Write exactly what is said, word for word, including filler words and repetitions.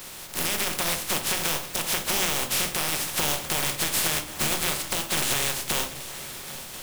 Nie wiem Państwo, czego oczekują ci Państwo politycy, mówiąc o tym, że jest to